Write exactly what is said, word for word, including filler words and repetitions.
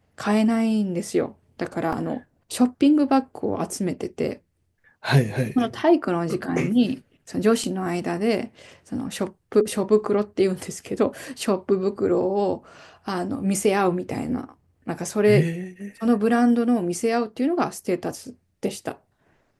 買えないんですよ。だから、あの、ショッピングバッグを集めてて、はいはい。この体育の時間に、その女子の間で、そのショップ、ショ袋って言うんですけど、ショップ袋をあの見せ合うみたいな、なんかそれ、そええのブランドのを見せ合うっていうのがステータスでした。